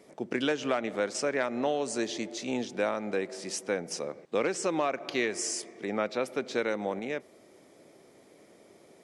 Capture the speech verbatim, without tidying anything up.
cu prilejul aniversării a nouăzeci și cinci de ani de existență. Doresc să marchez prin această ceremonie